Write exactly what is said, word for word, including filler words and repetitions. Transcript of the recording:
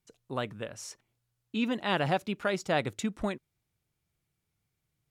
like this. Even at a hefty price tag of two point